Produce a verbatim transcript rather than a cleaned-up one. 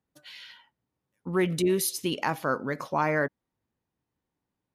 reduced the effort required